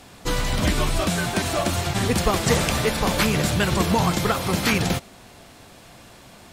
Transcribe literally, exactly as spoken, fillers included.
It's about death, it's about Venus. Men are from Mars, but I'm from Venus.